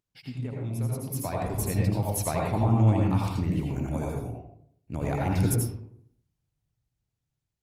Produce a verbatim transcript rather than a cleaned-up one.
stieg der Umsatz um zwei Prozent auf zwei Komma neunundachtzig Millionen Euro. Neue Eintritts